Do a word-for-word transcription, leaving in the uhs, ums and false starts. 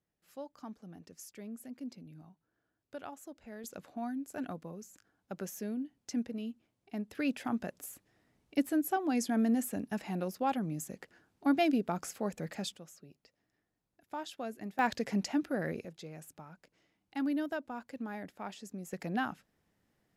full complement of strings and continuo, but also pairs of horns and oboes, a bassoon, timpani, and three trumpets. It's in some ways reminiscent of Handel's Water Music, or maybe Bach's Fourth Orchestral Suite. Foch was, in fact, a contemporary of J S Bach, and we know that Bach admired Foch's music enough